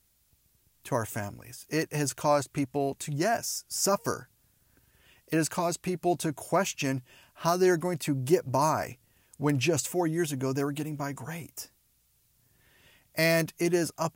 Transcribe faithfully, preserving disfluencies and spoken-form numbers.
to our families. It has caused people to, yes, suffer. It has caused people to question how they are going to get by when just four years ago they were getting by great. And it is up